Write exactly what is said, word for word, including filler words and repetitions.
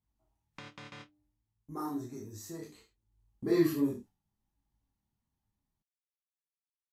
Mom's getting sick. Maybe from the